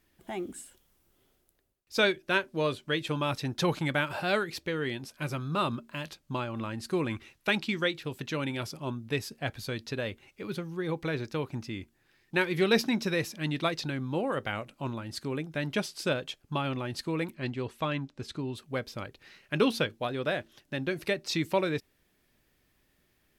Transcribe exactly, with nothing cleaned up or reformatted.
Thanks. So that was Rachel Martin talking about her experience as a mum at My Online Schooling. Thank you, Rachel, for joining us on this episode today. It was a real pleasure talking to you. Now, if you're listening to this and you'd like to know more about online schooling, then just search My Online Schooling and you'll find the school's website. And also, while you're there, then don't forget to follow this